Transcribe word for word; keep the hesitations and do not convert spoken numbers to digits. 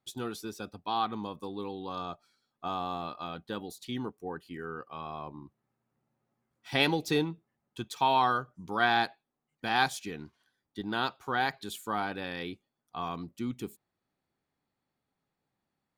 just noticed this at the bottom of the little uh, uh, uh, Devils team report here. Um, Hamilton, Tatar, Bratt, Bastian did not practice Friday um, due to